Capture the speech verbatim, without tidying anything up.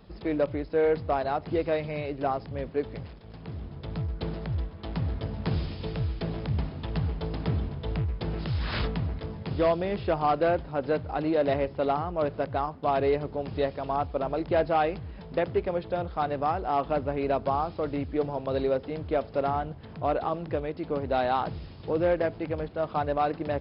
Field officers तैनात किए गए हैं। इजलास में ब्रीफिंग। यौम शहादत हजरत अली अलैहिस्सलाम और इत्तिकाफ बारे हुकूमती अहकामात पर अमल किया जाए। डिप्टी कमिश्नर खानेवाल आगा जहीर अब्बास और डीपीओ मोहम्मद अली वसीम के अफसरान और अमन कमेटी को हिदायत। उधर डिप्टी कमिश्नर खानेवाल की